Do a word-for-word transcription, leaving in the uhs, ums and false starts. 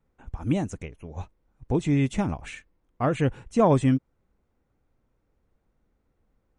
把面子给足，不去劝老师，而是教训